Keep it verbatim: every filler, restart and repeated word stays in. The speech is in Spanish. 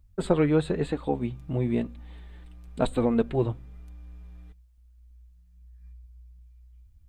desarrolló ese, ese hobby muy bien, hasta donde pudo.